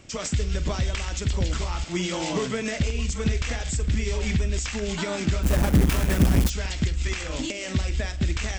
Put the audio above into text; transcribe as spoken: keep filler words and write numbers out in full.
Trusting the biological clock we on. We're in the age when the caps appeal. Even the school young guns that have been running like track and field. And life after the cat.